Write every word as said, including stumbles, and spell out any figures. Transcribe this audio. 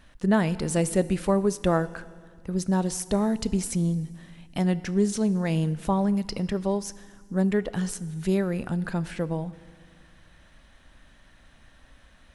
The night, as I said before, was dark. There was not a star to be seen, and a drizzling rain falling at intervals rendered us very uncomfortable.